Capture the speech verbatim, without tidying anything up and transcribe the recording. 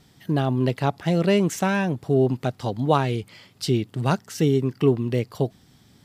นำนะครับให้เร่งสร้างภูมิปฐมวัยฉีดวัคซีนกลุ่มเด็กหก